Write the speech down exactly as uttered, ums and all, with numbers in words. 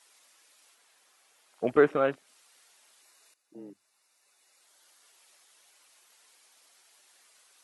Um personagem. Hum.